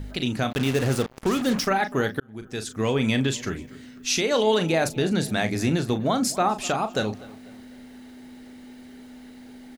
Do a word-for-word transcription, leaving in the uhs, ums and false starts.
marketing company that has a proven track record with this growing industry. Shale Oil and Gas Business Magazine is the one-stop shop that'll